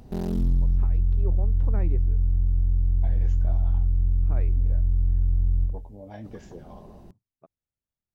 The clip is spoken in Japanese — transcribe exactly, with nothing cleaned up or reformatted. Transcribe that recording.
もう最近ほんとないです。ないですか。はい。いや、僕もないんですよ。